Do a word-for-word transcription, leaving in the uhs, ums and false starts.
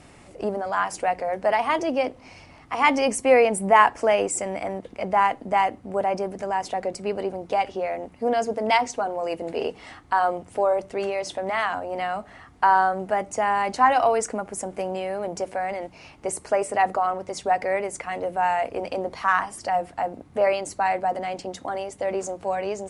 even the last record. But I had to get, I had to experience that place and, and that, that what I did with the last record to be able to even get here. And who knows what the next one will even be um, for three years from now, you know? Um, but uh, I try to always come up with something new and different, and this place that I've gone with this record is kind of uh, in, in the past. I've, I'm very inspired by the nineteen twenties, thirties, and forties, and